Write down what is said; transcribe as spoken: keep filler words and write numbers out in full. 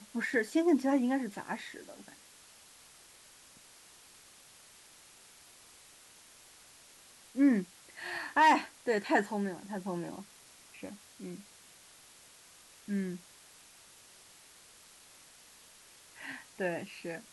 不是先进题，它应该是杂食的，我感觉。嗯，哎，对，太聪明了，太聪明了，是，嗯嗯，对，是。